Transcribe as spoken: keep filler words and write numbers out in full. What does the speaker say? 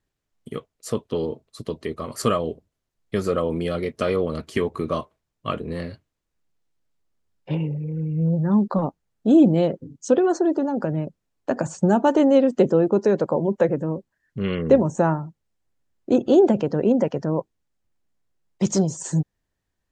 よ、外、外っていうか、まあ空を、夜空を見上げたような記憶があるね。へえ、なんか、いいね。それはそれでなんかね、なんか砂場で寝るってどういうことよとか思ったけど、でもうん。さ、いい、いいんだけど、いいんだけど、別に砂